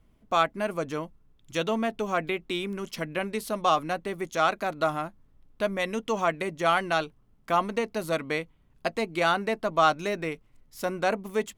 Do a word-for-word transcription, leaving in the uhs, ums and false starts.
partner ਵਜੋਂ, ਜਦੋਂ ਮੈਂ ਤੁਹਾਡੀ ਟੀਮ ਨੂੰ ਛੱਡਣ ਦੀ ਸੰਭਾਵਨਾ 'ਤੇ ਵਿਚਾਰ ਕਰਦਾ ਹਾਂ ਤਾਂ ਮੈਨੂੰ ਤੁਹਾਡੇ ਜਾਣ ਨਾਲ ਕੰਮ ਦੇ ਤਜਰਬੇ ਅਤੇ ਗਿਆਨ ਦੇ ਤਬਾਦਲੇ ਦੇ ਸੰਦਰਭ ਵਿੱਚ